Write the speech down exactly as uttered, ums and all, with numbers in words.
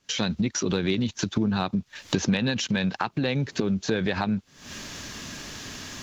Deutschland nichts oder wenig zu tun haben, das Management ablenkt. Und äh, wir haben